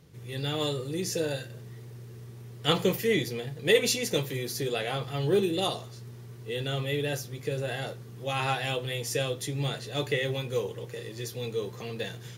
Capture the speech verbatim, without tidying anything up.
You know, Lisa, I'm confused, man. Maybe she's confused too. Like, I'm, I'm really lost. You know, maybe that's because of why her album ain't sell too much. Okay, it went gold. Okay, it just went gold. Calm down.